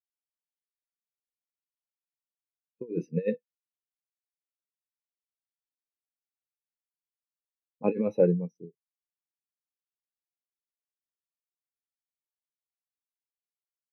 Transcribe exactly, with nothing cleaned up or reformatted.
そうですね。ありますあります。